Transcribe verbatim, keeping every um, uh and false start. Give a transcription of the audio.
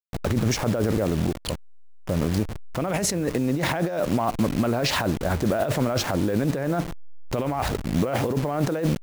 اكيد مفيش حد عايز يرجع للجول، فاهم قصدي؟ فانا بحس ان ان دي حاجه ما لهاش حل، هتبقى قفه ما لهاش حل، لان انت هنا طالما رايح اوروبا معناها انت لعيب